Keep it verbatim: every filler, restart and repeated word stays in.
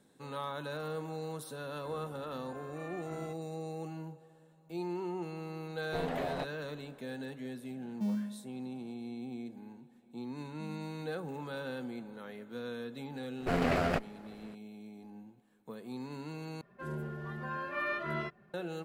على موسى وهارون إنا كذلك نجزي المحسنين إنهما من عبادنا المؤمنين وإن